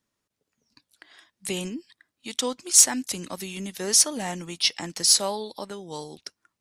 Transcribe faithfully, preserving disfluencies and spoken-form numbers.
Then, you taught me something of a universal language and the soul of the world.